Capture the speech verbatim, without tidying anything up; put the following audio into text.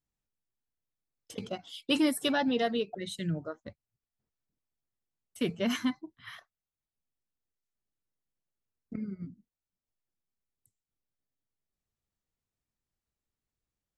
ठीक है, लेकिन इसके बाद मेरा भी एक क्वेश्चन होगा फिर। ठीक है। हम्म।